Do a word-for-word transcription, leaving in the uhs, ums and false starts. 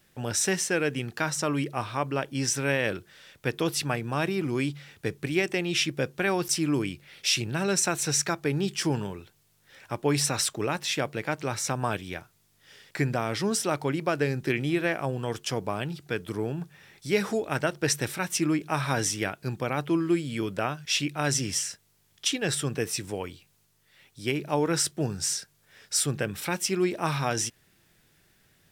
Măseseră din casa lui Ahab la Israel, pe toți mai marii lui, pe prietenii și pe preoții lui, și n-a lăsat să scape niciunul. Apoi s-a sculat și a plecat la Samaria. Când a ajuns la coliba de întâlnire a unor ciobani pe drum, Jehu a dat peste frații lui Ahazia, împăratul lui Iuda, și a zis: „Cine sunteți voi?” Ei au răspuns: „Suntem frații lui Ahazia,